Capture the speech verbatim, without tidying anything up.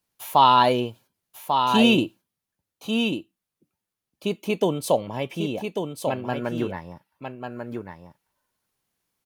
ไฟล์ไฟล์ที่ที่ที่ที่ตุลส่งมาให้พี่ที่ตุลส่งมาให้พี่มันมันอยู่ไหนอ่ะมันมันมันอยู่ไหนอ่ะ